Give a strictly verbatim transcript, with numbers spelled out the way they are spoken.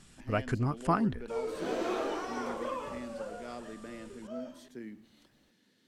but I could not find it. But also in the hands of a godly man who wants to